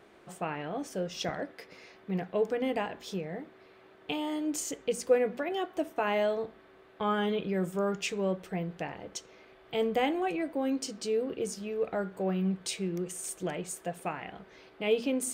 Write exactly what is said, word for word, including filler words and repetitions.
file, so Shark. I'm going to open it up here, and it's going to bring up the file on your virtual print bed. And then what you're going to do is you are going to slice the file. Now you can see